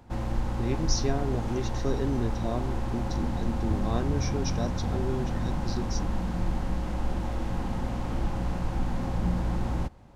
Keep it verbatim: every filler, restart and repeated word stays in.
Lebensjahr noch nicht vollendet haben und die andorranische Staatsangehörigkeit besitzen.